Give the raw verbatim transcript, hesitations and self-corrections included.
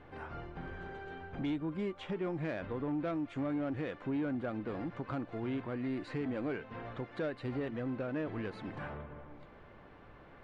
미국이 최룡해 노동당 중앙위원회 부위원장 등 북한 고위관리 세 명을 독자 제재 명단에 올렸습니다.